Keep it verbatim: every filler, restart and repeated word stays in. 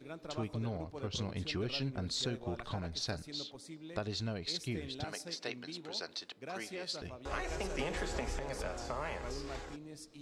to ignore personal intuition and so-called common sense. That is no excuse to make the statements presented previously. I think the interesting thing about science